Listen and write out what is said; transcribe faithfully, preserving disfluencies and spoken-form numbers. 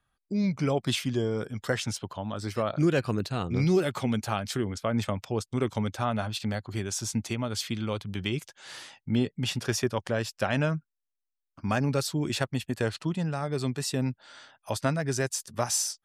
unglaublich viele Impressions bekommen. Also ich war nur der Kommentar, ne? Nur der Kommentar, Entschuldigung, es war nicht mal ein Post, nur der Kommentar. Und da habe ich gemerkt, okay, das ist ein Thema, das viele Leute bewegt. Mir, mich interessiert auch gleich deine Meinung dazu. Ich habe mich mit der Studienlage so ein bisschen auseinandergesetzt, was